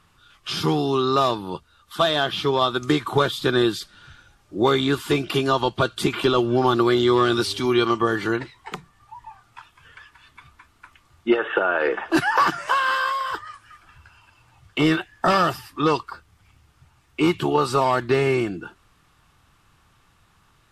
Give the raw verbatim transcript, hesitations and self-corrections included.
True Love Fire Show. The big question is, were you thinking of a particular woman when you were in the studio, my brethren? Yes, I. In earth, look, it was ordained